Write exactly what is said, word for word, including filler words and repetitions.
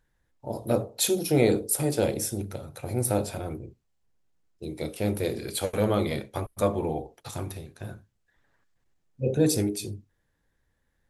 어, 나 친구 중에 사회자 있으니까 그런 행사 잘하는, 그러니까 걔한테 이제 저렴하게 반값으로 부탁하면 되니까. 네, 그래 재밌지.